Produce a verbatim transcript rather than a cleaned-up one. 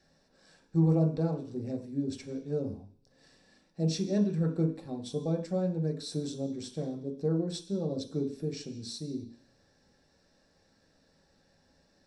who would undoubtedly have used her ill. And she ended her good counsel by trying to make Susan understand that there were still as good fish in the sea